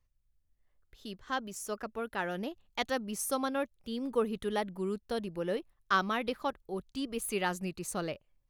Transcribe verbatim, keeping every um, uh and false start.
FIFA বিশ্বকাপৰ কাৰণে এটা বিশ্বমানৰ টীম গঢ়ি তোলাত গুৰুত্ব দিবলৈ আমাৰ দেশত অতি বেছি ৰাজনীতি চলে।